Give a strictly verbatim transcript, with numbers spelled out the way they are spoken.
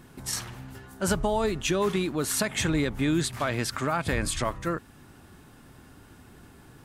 As a boy, Jody was sexually abused by his karate instructor